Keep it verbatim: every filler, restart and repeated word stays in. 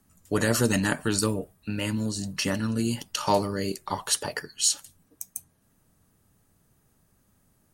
Whatever the net result, mammals generally tolerate oxpeckers.